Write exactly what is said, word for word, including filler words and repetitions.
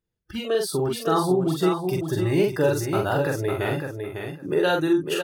भी मैं सोचता हूँ मुझे कितने कर्ज अदा करने हैं, मेरा दिल